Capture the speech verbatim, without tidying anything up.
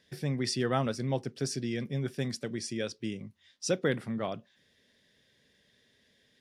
everything we see around us, in multiplicity, and in the things that we see as being separated from God.